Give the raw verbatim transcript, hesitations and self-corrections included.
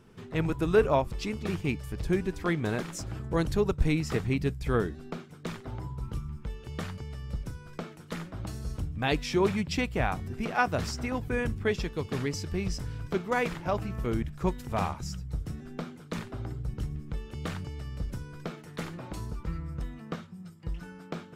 and with the lid off, gently heat for two to three minutes or until the peas have heated through. Make sure you check out the other steel burn pressure cooker recipes for great healthy food cooked fast.